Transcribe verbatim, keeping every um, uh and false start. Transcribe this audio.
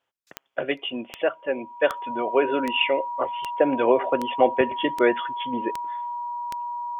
Avec une certaine perte de résolution, un système de refroidissement Peltier peut être utilisé.